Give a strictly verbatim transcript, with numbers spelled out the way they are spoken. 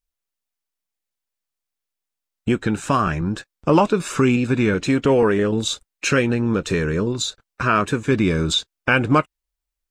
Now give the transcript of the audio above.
You can find a lot of free video tutorials, training materials, how-to videos, and much